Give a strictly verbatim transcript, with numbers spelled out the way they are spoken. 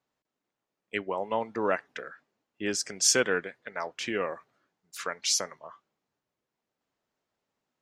A well-known director, he is considered an auteur in French cinema.